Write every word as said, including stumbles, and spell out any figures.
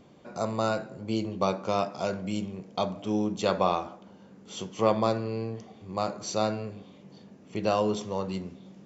Ahmad Bin Bakar Bin Abdullah Jabbar Suratman Markasan Firdaus Nordin